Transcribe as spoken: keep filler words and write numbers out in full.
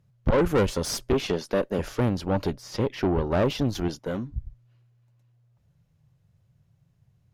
Both were suspicious that their friends wanted sexual relations with them.